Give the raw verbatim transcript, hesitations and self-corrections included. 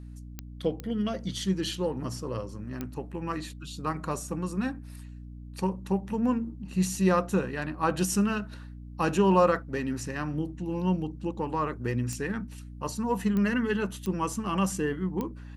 toplumla içli dışlı olması lazım. Yani toplumla içli dışlıdan kastımız ne? To- toplumun hissiyatı, yani acısını acı olarak benimseyen, mutluluğunu mutluluk olarak benimseyen, aslında o filmlerin böyle tutulmasının ana sebebi bu.